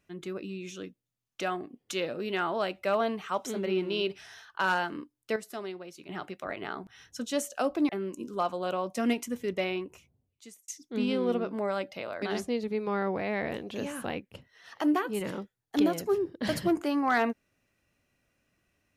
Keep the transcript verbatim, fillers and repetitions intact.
and do what you usually don't do, you know, like go and help somebody mm-hmm. in need. Um, there's so many ways you can help people right now. So just open your and love a little, donate to the food bank, just be mm-hmm. a little bit more like Taylor. We just I, need to be more aware and just yeah. like, and that's, you know, and give. that's one, that's one thing where I'm